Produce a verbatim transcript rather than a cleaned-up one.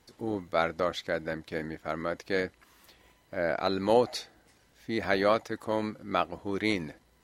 او برداشت کردم که میفرماد که الموت فی حیاتکم مقهورین،